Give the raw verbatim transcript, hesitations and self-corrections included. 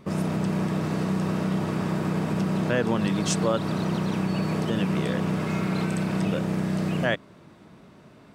If I had one in each spot, then it'd be alright. But, alright.